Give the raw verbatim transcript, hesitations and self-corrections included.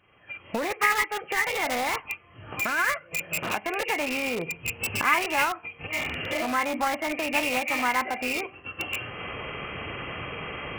हुणे पावा तुम चढ़ गए? हाँ तुम भी चढ़ेगी? आ ही जाओ, तुम्हारी बॉयफ्रेंड तो इधर ही है, तुम्हारा पति।